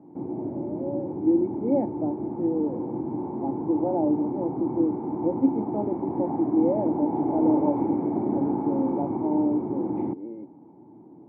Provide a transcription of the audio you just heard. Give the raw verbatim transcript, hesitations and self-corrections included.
le nucléaire, parce que, parce que voilà, aujourd'hui on sait que, on sait qu'ils sont les puissances nucléaires, donc alors avec euh, la France,